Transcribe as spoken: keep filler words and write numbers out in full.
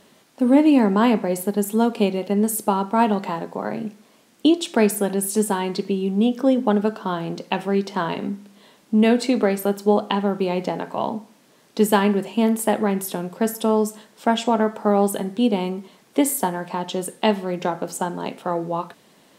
The Riviera Maya bracelet is located in the spa bridal category. Each bracelet is designed to be uniquely one of a kind every time. No two bracelets will ever be identical. Designed with hand-set rhinestone crystals, freshwater pearls, and beading, this center catches every drop of sunlight for a walk.